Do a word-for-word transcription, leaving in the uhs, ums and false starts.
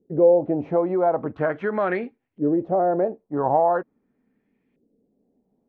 Gold can show you how to protect your money, your retirement, your heart,